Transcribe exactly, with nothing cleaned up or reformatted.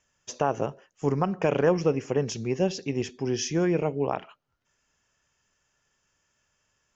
desbastada formant carreus de diferents mides i disposició irregular.